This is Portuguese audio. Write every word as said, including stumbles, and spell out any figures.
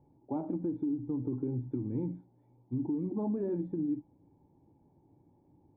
Quatro pessoas estão tocando instrumentos, incluindo uma mulher vestida de